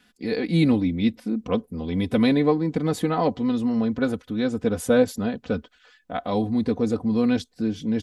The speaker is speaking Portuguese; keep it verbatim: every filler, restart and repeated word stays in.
E, e no limite, pronto, no limite também a nível internacional, ou pelo menos uma, uma empresa portuguesa ter acesso, não é? Portanto, há, houve muita coisa que mudou nestes, nestes